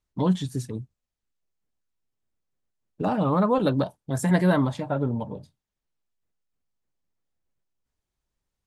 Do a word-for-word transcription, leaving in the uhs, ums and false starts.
ما قلتش تسعين. لا ما انا بقول لك بقى، بس احنا كده هنمشيها تعادل المره دي.